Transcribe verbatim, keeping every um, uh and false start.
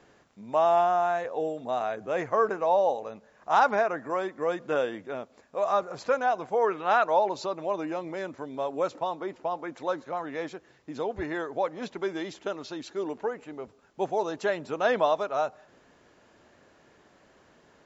My, oh my, they heard it all. And I've had a great, great day. Uh, I was standing out in the foyer tonight, and all of a sudden one of the young men from uh, West Palm Beach, Palm Beach Lakes congregation, he's over here at what used to be the East Tennessee School of Preaching before they changed the name of it. I,